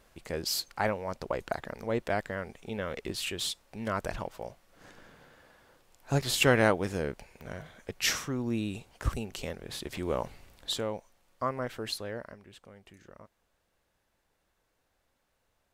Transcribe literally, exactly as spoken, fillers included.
because I don't want the white background. The white background, you know, is just not that helpful. I like to start out with a, a, a truly clean canvas, if you will. So on my first layer, I'm just going to draw